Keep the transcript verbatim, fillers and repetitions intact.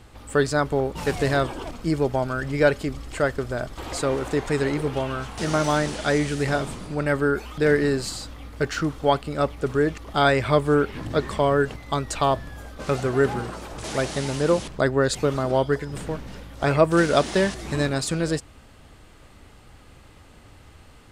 For example, if they have Evo Bomber, you got to keep track of that. So if they play their Evo Bomber, in my mind, I usually have, whenever there is a troop walking up the bridge, I hover a card on top of the river, like in the middle, like where I split my wall breakers before. I hover it up there, and then as soon as I